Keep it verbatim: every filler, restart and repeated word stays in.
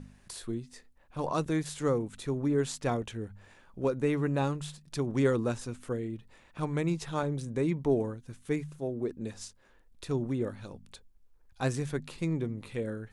Sweet, how others strove till we are stouter, what they renounced till we are less afraid, how many times they bore the faithful witness till we are helped. As if a kingdom cared